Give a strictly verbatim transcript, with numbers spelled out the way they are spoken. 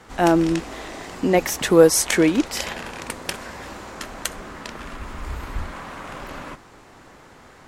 um, next to a street.